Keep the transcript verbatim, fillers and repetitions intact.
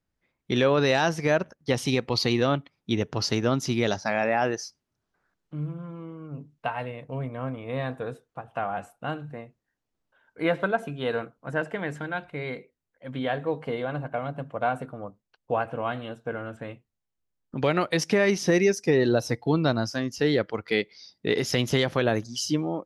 Y luego de Asgard ya sigue Poseidón, y de Poseidón sigue la saga de Hades. Mm, dale, uy, no, ni idea, entonces falta bastante. Y después la siguieron. O sea, es que me suena que vi algo que iban a sacar una temporada hace como cuatro años, pero no sé. Bueno, es que hay series que la secundan a Saint Seiya porque eh, Saint Seiya fue larguísimo